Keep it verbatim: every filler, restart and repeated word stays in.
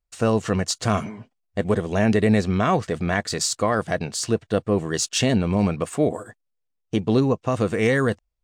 fell from its tongue. It would have landed in his mouth if Max's scarf hadn't slipped up over his chin a moment before. He blew a puff of air at